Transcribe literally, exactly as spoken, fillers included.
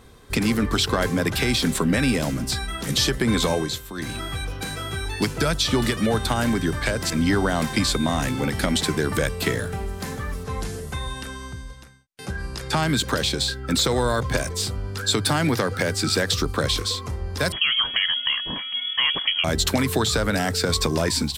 can even prescribe medication for many ailments, and shipping is always free. With Dutch, you'll get more time with your pets and year-round peace of mind when it comes to their vet care. Time is precious, and so are our pets. So time with our pets is extra precious. That's provides twenty-four seven access to licensed